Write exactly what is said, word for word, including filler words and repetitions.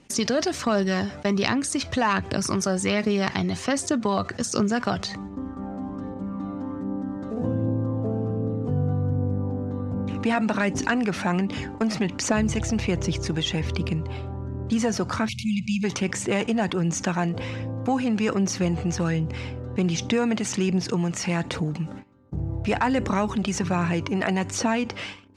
Die dritte Folge, wenn die Angst dich plagt, aus unserer Serie Eine feste Burg ist unser Gott. Wir haben bereits angefangen, uns mit Psalm sechsundvierzig zu beschäftigen. Dieser so kraftvolle Bibeltext erinnert uns daran, wohin wir uns wenden sollen, wenn die Stürme des Lebens um uns her toben. Wir alle brauchen diese Wahrheit in einer Zeit,